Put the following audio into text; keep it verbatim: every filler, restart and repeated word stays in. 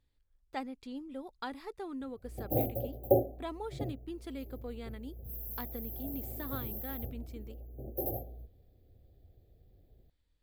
తన టీంలో అర్హత ఉన్న ఒక సభ్యుడికి ప్రమోషన్ ఇప్పించలేకపోయానని అతనికి నిస్సహాయంగా అనిపించింది.